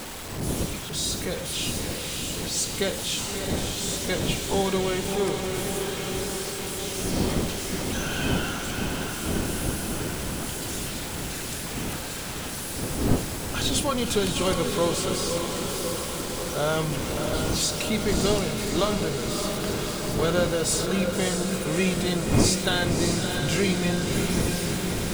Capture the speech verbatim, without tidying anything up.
Just sketch, sketch, sketch all the way through. I just want you to enjoy the process. Um, just keep it going. Londoners, whether they're sleeping, reading, standing, dreaming,